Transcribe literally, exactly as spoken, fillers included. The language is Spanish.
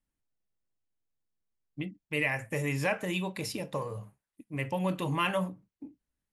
Mi- Mira, desde ya te digo que sí a todo. Me pongo en tus manos